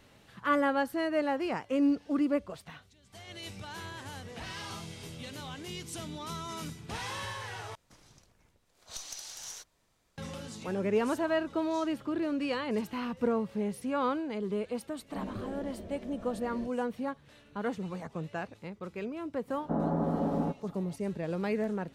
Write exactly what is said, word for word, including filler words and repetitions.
A la base de la D I A, en Uribe Costa. Bueno, queríamos saber cómo discurre un día en esta profesión, el de estos trabajadores técnicos de ambulancia. Ahora os lo voy a contar, ¿eh? Porque el mío empezó, pues como siempre, a lo Maider Martínez.